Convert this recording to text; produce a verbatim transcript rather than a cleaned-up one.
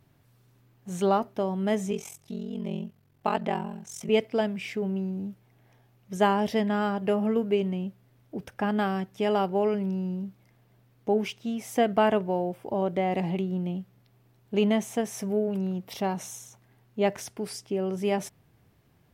Zlato mezi stíny padá, světlem šumí, vzářená do hlubiny, utkaná těla volní, pouští se barvou v óder hlíny, line se svůní třas, jak spustil z jas.